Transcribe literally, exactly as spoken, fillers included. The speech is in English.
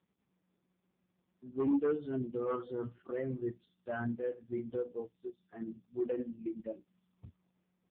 Windows and doors are framed with standard window boxes and wooden lintel.